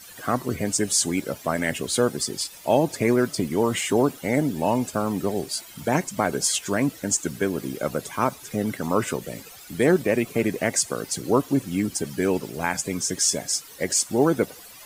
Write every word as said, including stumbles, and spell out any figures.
comprehensive suite of financial services, all tailored to your short and long-term goals. Backed by the strength and stability of a top ten commercial bank, their dedicated experts work with you to build lasting success. Explore the